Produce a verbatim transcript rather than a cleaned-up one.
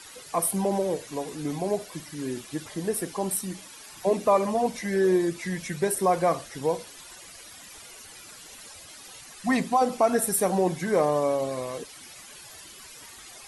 À ce moment, le moment que tu es déprimé, c'est comme si mentalement tu es, tu, tu baisses la garde, tu vois. Oui, pas, pas nécessairement dû à,